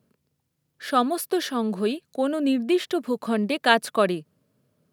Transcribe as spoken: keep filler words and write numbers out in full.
সমস্ত সংঘই কোনও নির্দিষ্ট ভূখণ্ডে কাজ করে।